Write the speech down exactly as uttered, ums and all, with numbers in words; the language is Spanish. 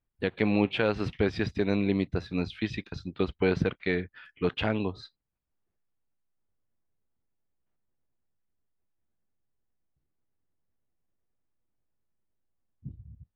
ya que muchas especies tienen limitaciones físicas, entonces puede ser que los changos.